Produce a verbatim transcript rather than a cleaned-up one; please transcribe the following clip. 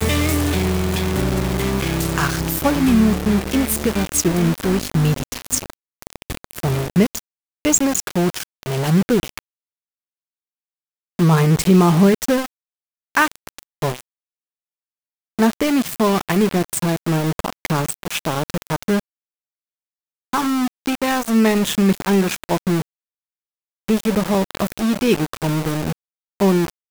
Acht volle Minuten Inspiration durch Meditation. Von und mit Business Coach Melanie Böhl. Mein Thema heute: Achtvoll. Nachdem ich vor einiger Zeit meinen Podcast gestartet hatte, haben diverse Menschen mich angesprochen, wie ich überhaupt auf die Idee gekommen bin und